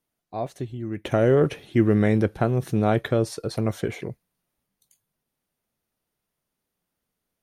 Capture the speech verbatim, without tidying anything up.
After he retired, he remained at Panathinaikos as an official.